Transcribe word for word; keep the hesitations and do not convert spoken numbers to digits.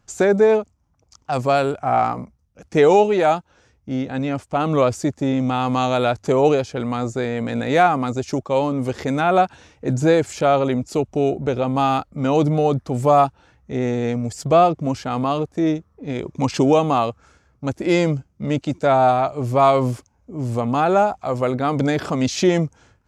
בסדר, אבל התיאוריה היא, אני אף פעם לא עשיתי מאמר על התיאוריה של מה זה מניה, מה זה שוק ההון וכן הלאה. את זה אפשר למצוא פה ברמה מאוד מאוד טובה, אה, מוסבר, כמו שאמרתי, אה, כמו שהוא אמר, מתאים מכיתה ו' ומעלה, אבל גם בני חמישים